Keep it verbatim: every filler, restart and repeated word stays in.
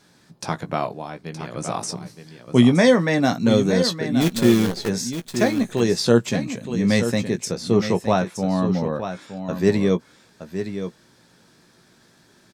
talk about why Vimeo was awesome. Well, you may or may not know this, but YouTube is technically a search engine. You may think it's a social platform or a video a video